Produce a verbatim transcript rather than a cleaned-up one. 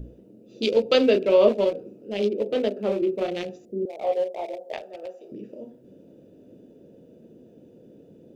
he opened the drawer for like he opened the cupboard before and I see like all those items that I've never seen before.